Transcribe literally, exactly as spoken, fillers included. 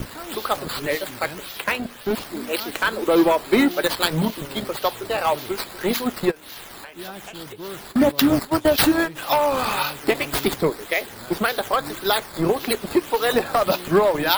Zugkraft und schnell, das praktisch kein Fürsten essen kann oder überhaupt will, weil der Schleim Mut und tief verstopft ist, der Raumfürst resultiert. Natur ist wunderschön. Oh, der wächst dich tot, okay? Ich meine, da freut sich vielleicht die Rotlippen-Tippforelle, aber Bro, ja?